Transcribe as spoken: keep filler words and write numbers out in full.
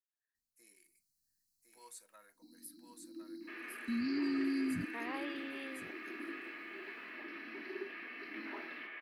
eh, eh, puedo cerrar el congreso, puedo cerrar el congreso. Ay.